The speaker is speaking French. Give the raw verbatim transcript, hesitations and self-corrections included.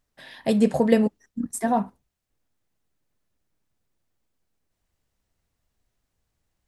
avec des problèmes au cou, et cetera.